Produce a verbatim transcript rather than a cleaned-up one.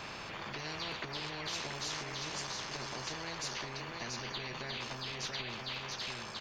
There were rumors on the streets, the offerings came, and the payback on the screen.